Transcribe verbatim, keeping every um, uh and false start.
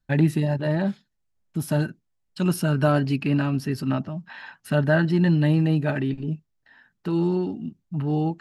घड़ी से याद आया। तो सर, चलो सरदार जी के नाम से सुनाता हूँ। सरदार जी ने नई नई गाड़ी ली, तो वो